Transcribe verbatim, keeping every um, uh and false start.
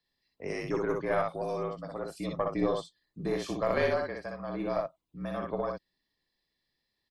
Eh, yo creo que ha jugado los mejores cien partidos de su carrera, que está en una liga menor como esta.